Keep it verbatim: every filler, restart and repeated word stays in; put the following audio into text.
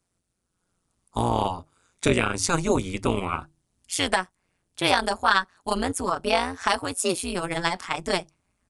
哦，这样向右移动啊？是的，这样的话，我们左边还会继续有人来排队，